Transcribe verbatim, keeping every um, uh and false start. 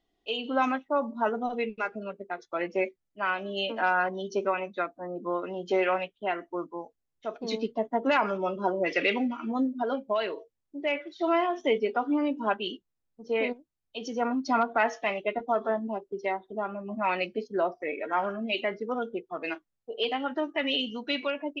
এইগুলো আমার সব ভালোভাবে মাথার মধ্যে কাজ করে যে না আমি হুম আহ নিজেকে অনেক যত্ন নিব, নিজের অনেক খেয়াল করব। সবকিছু হুম ঠিকঠাক থাকলে আমার মন ভালো হয়ে যাবে, এবং মা- মন ভালো হয়ও। কিন্তু একটা সময় আছে যে তখন আমি ভাবি যে হুম এই যে যেমন হচ্ছে আমার ফার্স্ট প্যানিক অ্যাটাক হওয়ার পর আমি ভাবছি যে আসলে আমার মনে হয় অনেক বেশি লস হয়ে গেল, আমার মনে হয় এটা জীবনও ঠিক হবে না। তো এটা ভাবতে ভাবতে আমি এই লুপেই পড়ে থাকি,